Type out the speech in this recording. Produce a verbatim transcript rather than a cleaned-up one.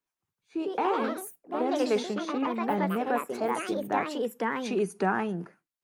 She ends the relationship and never tells him that she is dying.